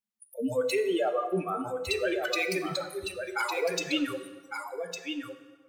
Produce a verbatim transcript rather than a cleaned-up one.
omu hoteri yabaguma tebali kuteeka ebitabo aho bati bino